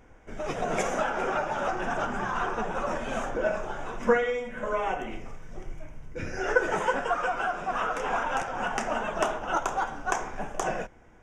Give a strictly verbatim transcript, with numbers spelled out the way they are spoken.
Praying karate.